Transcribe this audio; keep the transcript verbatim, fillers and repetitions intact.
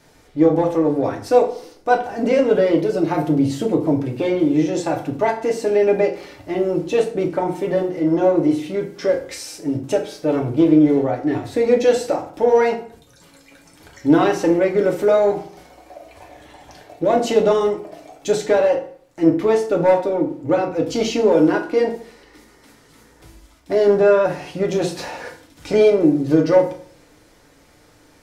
your bottle of wine. So, but at the end of the day, it doesn't have to be super complicated. You just have to practice a little bit and just be confident and know these few tricks and tips that I'm giving you right now. So you just start pouring, nice and regular flow. Once you're done, just cut it and twist the bottle, grab a tissue or a napkin, and uh, you just clean the drop